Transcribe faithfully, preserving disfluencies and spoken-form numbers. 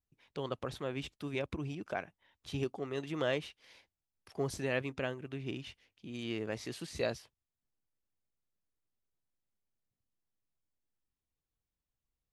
Então, da próxima vez que tu vier pro Rio, cara, te recomendo demais considerar vir pra Angra dos Reis, que vai ser sucesso.